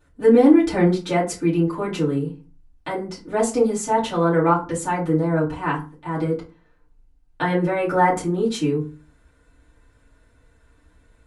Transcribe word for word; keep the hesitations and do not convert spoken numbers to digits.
The man returned Jed's greeting cordially, and, resting his satchel on a rock beside the narrow path, added, "I am very glad to meet you."